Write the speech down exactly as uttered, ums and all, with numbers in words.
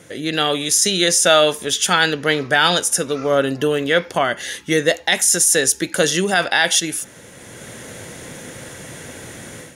You know, you see yourself as trying to bring balance to the world and doing your part. You're the exorcist because you have actually